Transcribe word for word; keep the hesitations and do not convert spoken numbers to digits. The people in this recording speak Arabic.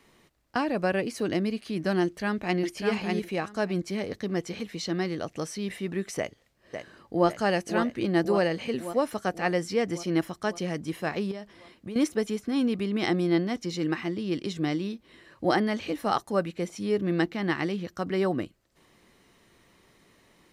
أعرب الرئيس الأمريكي دونالد ترامب عن ارتياحه في أعقاب انتهاء قمة حلف شمال الأطلسي في بروكسل. وقال ترامب إن دول الحلف وافقت على زيادة نفقاتها الدفاعية بنسبة اثنين بالمئة من الناتج المحلي الإجمالي، وأن الحلف أقوى بكثير مما كان عليه قبل يومين.